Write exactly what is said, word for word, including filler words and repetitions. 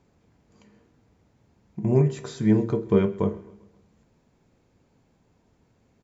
мультик свинка пеппа